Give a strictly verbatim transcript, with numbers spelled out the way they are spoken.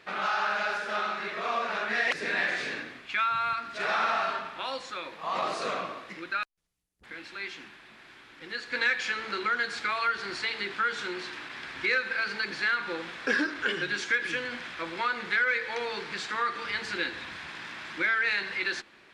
Also. Also. Without translation. In this connection, the learned scholars and saintly persons give as an example the description of one very old historical incident, wherein it is